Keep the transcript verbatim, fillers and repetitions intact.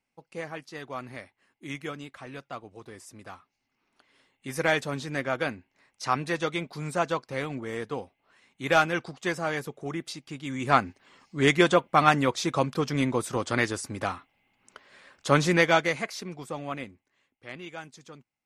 어떻게 할지에 관해 의견이 갈렸다고 보도했습니다. 이스라엘 전신내각은 잠재적인 군사적 대응 외에도 이란을 국제사회에서 고립시키기 위한 외교적 방안 역시 검토 중인 것으로 전해졌습니다. 전신내각의 핵심 구성원인 베니 간츠 전